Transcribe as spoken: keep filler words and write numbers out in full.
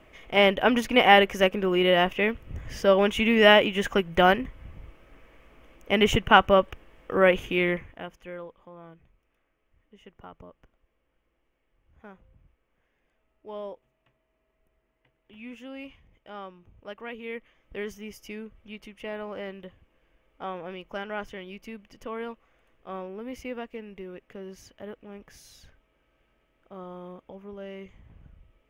And I'm just going to add it because I can delete it after. So once you do that, you just click done. And it should pop up right here after, hold on. It should pop up. Huh. Well, usually, um, like right here, there's these two, YouTube channel and, um, I mean, clan roster and YouTube tutorial. Um, let me see if I can do it, because edit links, uh, overlay,